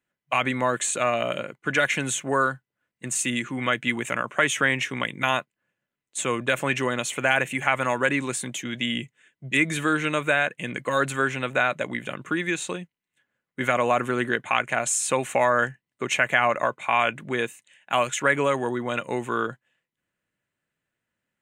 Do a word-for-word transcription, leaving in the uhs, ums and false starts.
Bobby Marks' uh, projections were and see who might be within our price range, who might not. So definitely join us for that. If you haven't already listened to the bigs version of that and the guards version of that that we've done previously, we've had a lot of really great podcasts so far. Go check out our pod with Alex Regula, where we went over